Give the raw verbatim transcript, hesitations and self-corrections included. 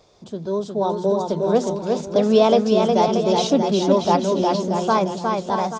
To those who are most at risk, the reality is that there should be no vaccines inside that